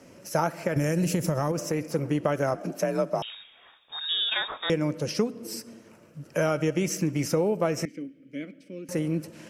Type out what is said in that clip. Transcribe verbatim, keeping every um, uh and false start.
Sache eine ähnliche Voraussetzung wie bei der Appenzeller Bahn. Wir stehen unter Schutz. Wir wissen wieso, weil sie so wertvoll sind.